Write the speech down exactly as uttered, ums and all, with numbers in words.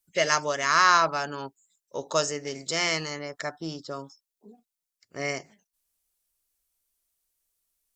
che lavoravano o cose del genere, capito? Eh.